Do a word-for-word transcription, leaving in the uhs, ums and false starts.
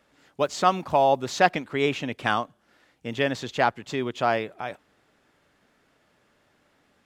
what some call the second creation account in Genesis chapter two, which I, I